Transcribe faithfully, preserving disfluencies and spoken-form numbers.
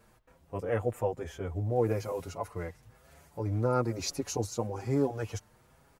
Wat erg opvalt is uh, hoe mooi deze auto is afgewerkt. Al die naden, die stiksels, het is allemaal heel netjes.